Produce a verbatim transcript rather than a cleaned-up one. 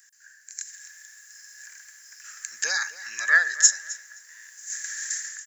Да, нравится.